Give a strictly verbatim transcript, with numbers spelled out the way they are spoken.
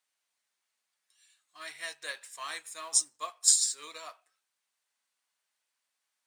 I had that five thousand bucks sewed up.